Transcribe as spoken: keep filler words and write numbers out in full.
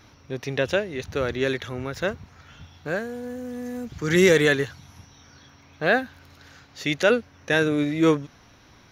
यो तीनटा छ यस्तो हरियाली ठाउँमा छ ए पुरै हरियाली ए शीतल त्यहाँ यो